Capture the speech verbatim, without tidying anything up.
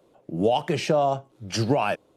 Waukesha Drive.